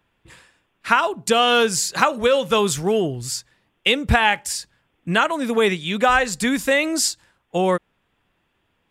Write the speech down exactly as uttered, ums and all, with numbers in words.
How does, how will those rules impact not only the way that you guys do things or